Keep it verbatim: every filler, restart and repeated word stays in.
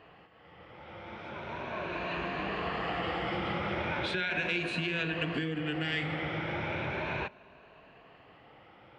Shout out to A T L in the building tonight.